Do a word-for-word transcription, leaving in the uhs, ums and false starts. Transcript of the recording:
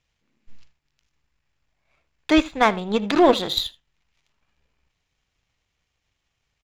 Ты с нами не дружишь.